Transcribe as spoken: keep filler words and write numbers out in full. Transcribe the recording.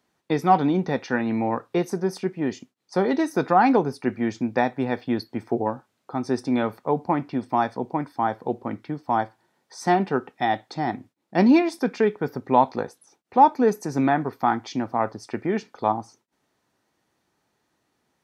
is not an integer anymore, it's a distribution. So it is the triangle distribution that we have used before, consisting of zero point two five, zero point five, zero point two five, centered at ten. And here's the trick with the plot lists. Plot lists is a member function of our distribution class.